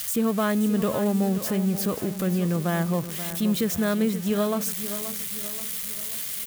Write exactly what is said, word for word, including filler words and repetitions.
Stěhováním do Olomouce něco úplně nového. Tím, že s námi sdílela